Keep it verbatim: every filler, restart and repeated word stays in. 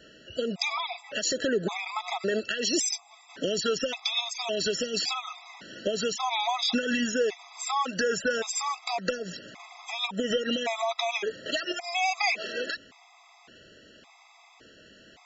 à ce que le gouvernement même agisse. On se sent, on se sent seul, on se sent marginalisé, sans décès, sans cadavre. Le gouvernement, il y a